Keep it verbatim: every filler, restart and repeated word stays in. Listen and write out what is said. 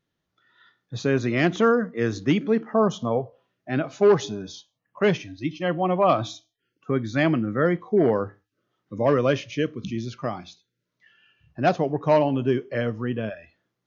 It says the answer is deeply personal, and it forces Christians, each and every one of us, to examine the very core of our relationship with Jesus Christ. And that's what we're called on to do every day.